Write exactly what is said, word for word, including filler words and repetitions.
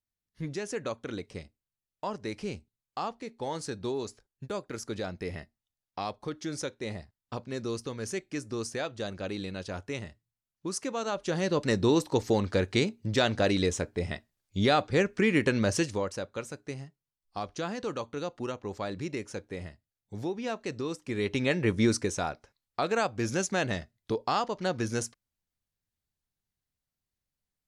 जैसे डॉक्टर लिखें और देखें आपके कौन से दोस्त डॉक्टर्स को जानते हैं। आप खुद चुन सकते हैं अपने दोस्तों में से किस दोस्त से आप जानकारी लेना चाहते हैं। उसके बाद आप चाहें तो अपने दोस्त को फोन करके जानकारी ले सकते हैं या फिर प्री रिटन मैसेज व्हाट्सएप कर सकते हैं। आप चाहें तो डॉक्टर का पूरा प्रोफाइल भी देख सकते हैं, वो भी आपके दोस्त की रेटिंग एंड रिव्यूज के साथ। अगर आप बिजनेसमैन हैं तो आप अपना बिजनेस